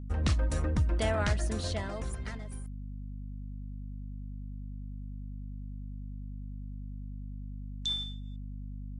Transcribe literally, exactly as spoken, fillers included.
There are some shelves and a